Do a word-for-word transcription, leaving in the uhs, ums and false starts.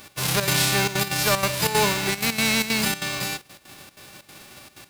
affections are for me.